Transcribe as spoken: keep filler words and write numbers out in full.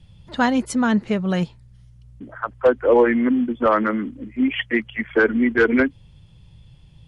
توانیت مان پێ بڵێ؟ حقیقت ئەوەی من بزانم هیچ شتێکی فەرمی دەرنێت